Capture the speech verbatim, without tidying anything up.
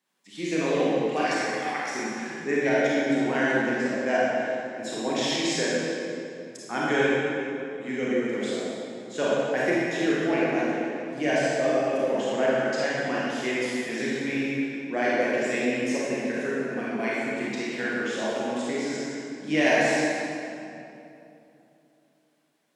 He's in a little plastic box, and they've got tubes and wires and things like that. And so once she said, I'm good, you go be with her son. So I think to your point, like, yes, uh, of course, would I protect my kids physically, right? Like, because they need something different than my wife who can take care of herself in most cases? Yes.